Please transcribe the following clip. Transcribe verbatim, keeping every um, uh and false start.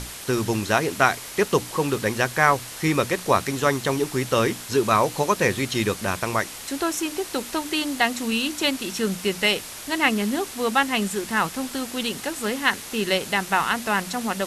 từ vùng giá hiện tại tiếp tục không được đánh giá cao khi mà kết quả kinh doanh trong những quý tới dự báo khó có thể duy trì được đà tăng mạnh. Chúng tôi xin tiếp tục thông tin đáng chú ý trên thị trường tiền tệ. Ngân hàng Nhà nước vừa ban hành dự thảo thông tư quy định các giới hạn tỷ lệ đảm bảo an toàn trong hoạt động